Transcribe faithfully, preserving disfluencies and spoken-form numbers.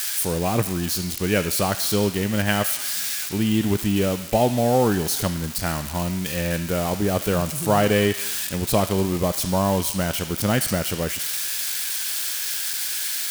for a lot of reasons. But yeah, the Sox still a game and a half lead with the uh, Baltimore Orioles coming in town, hun. And uh, I'll be out there on Friday, and we'll talk a little bit about tomorrow's matchup, or tonight's matchup, I should